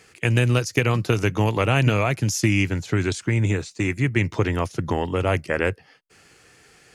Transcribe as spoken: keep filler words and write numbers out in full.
And then let's get on to the gauntlet. I know I can see even through the screen here, Steve, you've been putting off the gauntlet. I get it.